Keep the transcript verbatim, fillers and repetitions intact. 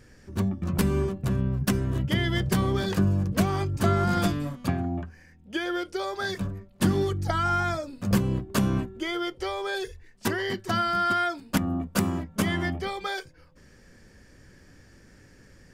Give it to me one time. Give it to me two times. Give it to me three times.